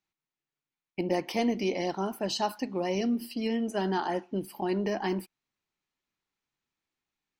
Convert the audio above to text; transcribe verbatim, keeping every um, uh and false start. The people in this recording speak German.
In der Kennedy-Ära verschaffte Graham vielen seiner alten Freunde ein